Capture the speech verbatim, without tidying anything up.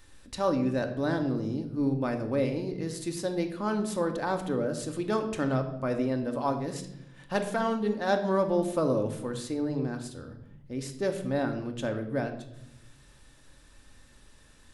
tell you that Blandly, who, by the way, is to send a consort after us if we don't turn up by the end of August, had found an admirable fellow for sailing master, a stiff man which I regret,